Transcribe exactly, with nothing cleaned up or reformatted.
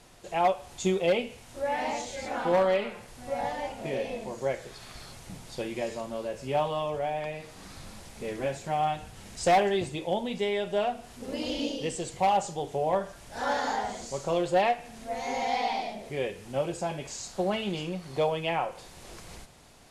Out to a restaurant. For a breakfast. Good, for breakfast. So you guys all know that's yellow, right? Okay, restaurant. Saturday is the only day of the week. This is possible for us. What color is that? Red. Good. Notice I'm explaining going out.